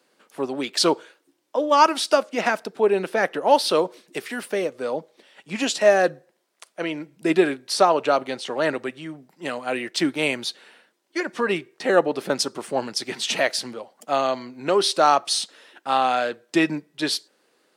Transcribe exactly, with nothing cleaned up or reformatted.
for the week. So a lot of stuff you have to put into factor. Also, if you're Fayetteville, you just had, I mean, they did a solid job against Orlando, but you, you know, out of your two games, you had a pretty terrible defensive performance against Jacksonville. Um, no stops, uh, didn't just